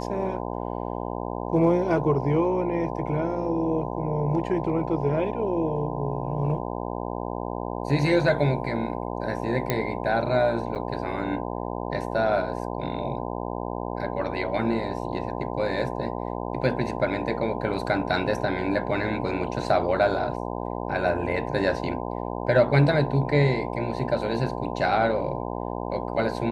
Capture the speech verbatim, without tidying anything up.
como es, acordeones, teclados, como muchos instrumentos de aire o, o no? Sí, sí, o sea, como que mm, así de que guitarras, lo que son estas como acordeones y ese tipo de este. Y pues principalmente como que los cantantes también le ponen pues mucho sabor a las, a las letras y así. Pero cuéntame tú qué, qué música sueles escuchar o, o cuál es